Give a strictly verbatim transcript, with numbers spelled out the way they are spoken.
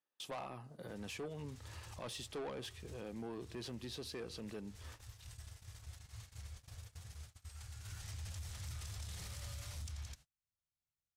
forsvare øh, nationen, også historisk, øh, mod det, som de så ser som den